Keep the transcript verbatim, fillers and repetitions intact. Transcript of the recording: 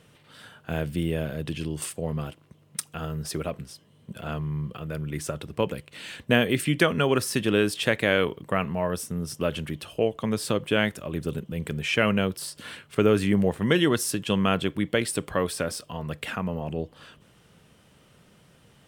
uh, via a digital format and see what happens. Um, and then release that to the public. Now, if you don't know what a sigil is, check out Grant Morrison's legendary talk on the subject. I'll leave the link in the show notes. For those of you more familiar with sigil magic, we base the process on the Kama model.